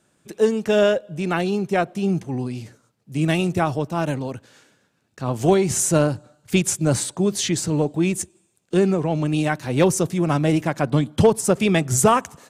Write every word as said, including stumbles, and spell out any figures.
încă dinaintea timpului, dinaintea hotarelor, ca voi să fiți născuți și să locuiți în România, ca eu să fiu în America, ca noi toți să fim exact